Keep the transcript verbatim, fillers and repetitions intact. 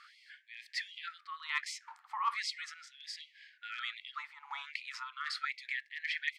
We have two Altolex for obvious reasons. So, uh, I mean, Oblivion Wing is a nice way to get energy back